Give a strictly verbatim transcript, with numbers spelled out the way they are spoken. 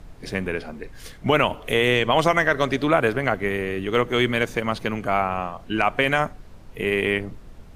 que sea interesante. Bueno, eh, vamos a arrancar con titulares. Venga, que yo creo que hoy merece más que nunca la pena. Eh,